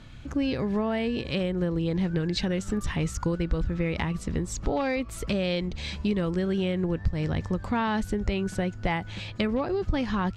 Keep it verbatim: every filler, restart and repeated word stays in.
Roy and Lillian have known each other since high school. They both were very active in sports, and you know, Lillian would play like lacrosse and things like that, and Roy would play hockey.